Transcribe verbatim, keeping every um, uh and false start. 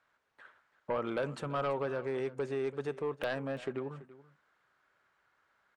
और लंच हमारा होगा जाके एक बजे। एक बजे तो टाइम है शेड्यूल।